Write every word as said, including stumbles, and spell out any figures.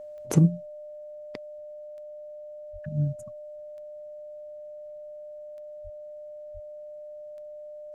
Tım.